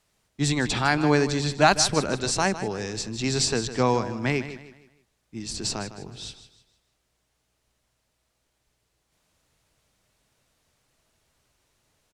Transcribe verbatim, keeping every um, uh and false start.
Using your time the way that Jesus, that's what a disciple is. And Jesus says, go and make these disciples.